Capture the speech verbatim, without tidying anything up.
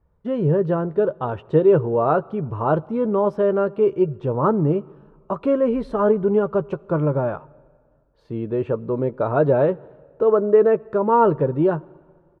मुझे यह जानकर आश्चर्य हुआ कि भारतीय नौसेना के एक जवान ने अकेले ही सारी दुनिया का चक्कर लगाया। सीधे शब्दों में कहा जाए तो बंदे ने कमाल कर दिया।